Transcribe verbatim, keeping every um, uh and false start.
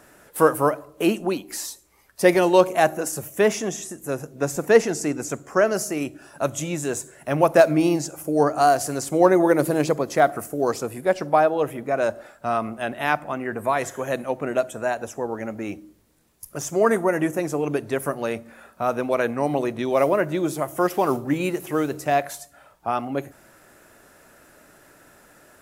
for, for eight weeks, taking a look at the sufficiency, the, the sufficiency, the supremacy of Jesus and what that means for us. And this morning we're going to finish up with chapter four. So if you've got your Bible or if you've got a, um, an app on your device, go ahead and open it up to that. That's where we're going to be. This morning we're going to do things a little bit differently uh, than what I normally do. What I want to do is I first want to read through the text. Um, we'll make